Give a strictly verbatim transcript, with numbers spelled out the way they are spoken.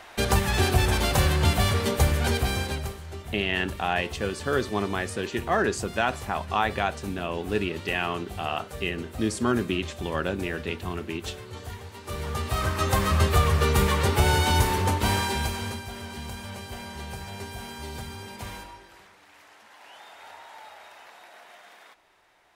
And I chose her as one of my associate artists. So that's how I got to know Lydia down uh, in New Smyrna Beach, Florida, near Daytona Beach.